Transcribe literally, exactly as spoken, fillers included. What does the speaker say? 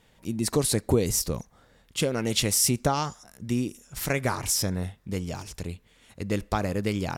Il discorso è questo: c'è una necessità di fregarsene degli altri e del parere degli altri.